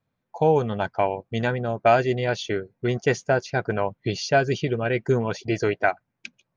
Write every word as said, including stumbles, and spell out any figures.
降雨の中を南のバージニア州ウィンチェスター近くのフィッシャーズヒルまで軍を退いた。